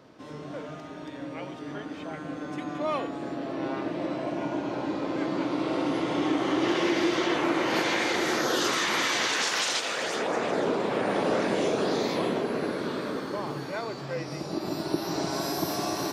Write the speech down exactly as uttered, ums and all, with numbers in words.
I was pretty shocked. Too close. That was crazy.